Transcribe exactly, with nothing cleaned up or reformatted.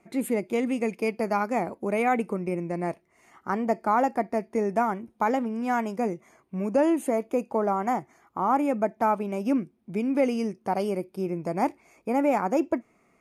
பற்றி சில கேள்விகள் கேட்டதாக உரையாடி கொண்டிருந்தனர். அந்த காலகட்டத்தில்தான் பல விஞ்ஞானிகள் முதல் செயற்கைக்கோளான ஆரியபட்டாவினையும் விண்வெளியில் தரையிறக்கியிருந்தனர். எனவே அதை